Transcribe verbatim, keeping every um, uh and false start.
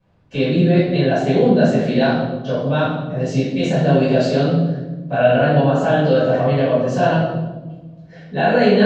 que vive en la segunda sefirá, Chokhmah, es decir, esa es la ubicación para el rango más alto de esta familia cortesana. La reina